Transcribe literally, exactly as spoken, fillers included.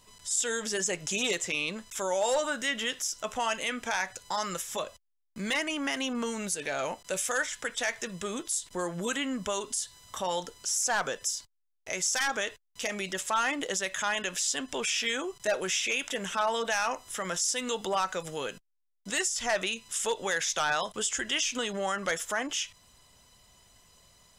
serves as a guillotine for all the digits upon impact on the foot. Many, many moons ago, the first protective boots were wooden boats called sabots. A sabot can be defined as a kind of simple shoe that was shaped and hollowed out from a single block of wood. This heavy footwear style was traditionally worn by French